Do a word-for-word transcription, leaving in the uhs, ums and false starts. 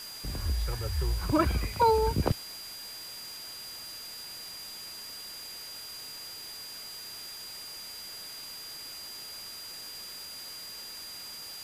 Sur bateau. Ouais.